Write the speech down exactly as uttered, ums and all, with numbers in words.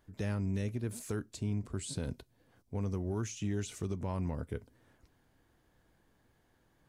down negative thirteen percent, one of the worst years for the bond market.